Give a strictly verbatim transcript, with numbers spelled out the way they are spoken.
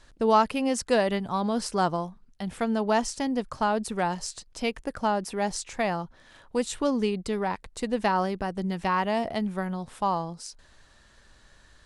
The walking is good and almost level, and from the west end of Cloud's Rest, take the Cloud's Rest Trail, which will lead direct to the valley by the Nevada and Vernal Falls.